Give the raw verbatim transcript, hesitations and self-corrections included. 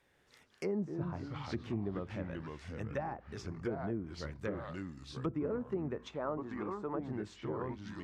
inside, inside the kingdom of heaven. Kingdom of heaven. And that is some good news right there. News right but the there. other thing that challenges me so much in this story